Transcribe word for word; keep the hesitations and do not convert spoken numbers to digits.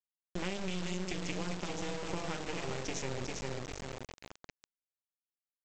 nine million fifty-one thousand four hundred seventy-seven.